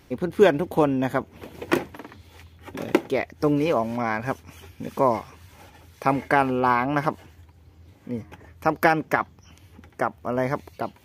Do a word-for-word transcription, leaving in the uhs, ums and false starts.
เพื่อนๆทุกคนนะครับแกะตรงนี้ออกมาครับแล้วก็ทำการล้างนะครับนี่ทำการกลับกลับอะไรครับกลับ